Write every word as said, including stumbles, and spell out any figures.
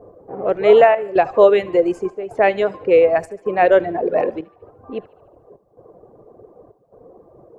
Ornella es la joven de dieciséis años que asesinaron en Alberdi. Y